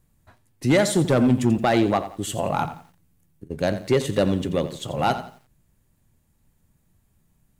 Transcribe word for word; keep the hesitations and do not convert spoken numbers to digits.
dia sudah menjumpai waktu sholat, gitu kan? Dia sudah menjumpai waktu sholat,